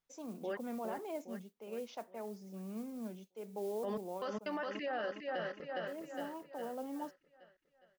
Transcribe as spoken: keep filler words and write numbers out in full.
Assim, de comemorar pode, mesmo, pode, de ter pode, chapéuzinho, de ter bolo, lógico. Como se fosse uma criança. criança. Exato, ela me mostrou